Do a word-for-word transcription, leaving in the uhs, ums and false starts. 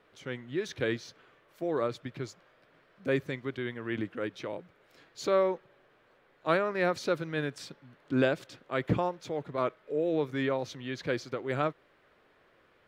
use case for us because they think we're doing a really great job. So I only have seven minutes left. I can't talk about all of the awesome use cases that we have.